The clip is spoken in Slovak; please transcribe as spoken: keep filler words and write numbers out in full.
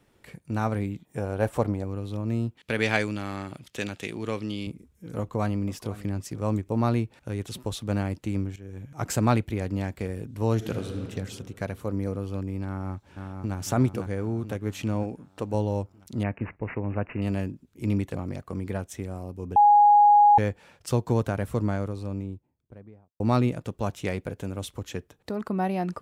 návrhy reformy eurozóny prebiehajú na, na tej úrovni rokovania ministrov financií veľmi pomaly. Je to spôsobené aj tým, že ak sa mali prijať nejaké dôležité rozhodnutia, čo sa týka reformy eurozóny na, na, na samitoch EÚ, tak väčšinou to bolo nejakým spôsobom začinené inými témami ako migrácia alebo be... Celkovo tá reforma eurozóny prebieha pomaly a to platí aj pre ten rozpočet. Toľko Marián